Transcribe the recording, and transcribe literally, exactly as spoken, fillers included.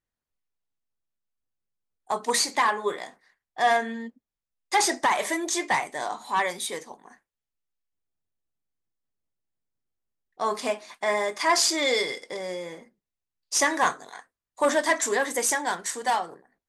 呃，不是大陆人。嗯，他是百分之百的华人血统吗？OK，呃，他是呃香港的嘛，或者说他主要是在香港出道的嘛？